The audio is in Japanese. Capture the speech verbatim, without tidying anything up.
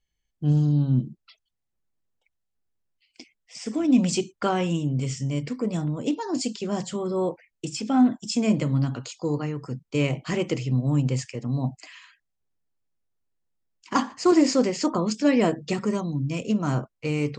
うん。すごいね、短いんですね。特にあの、今の時期はちょうど一番一年でもなんか気候が良くって、晴れてる日も多いんですけれども。あ、そうです、そうです。そうか、オーストラリア逆だもんね。今、えっ